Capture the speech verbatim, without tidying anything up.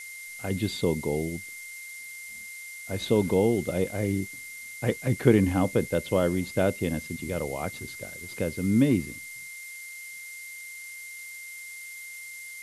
I just saw gold. I saw gold. I, I, I, I couldn't help it. That's why I reached out to you and I said, you got to watch this guy. This guy's amazing.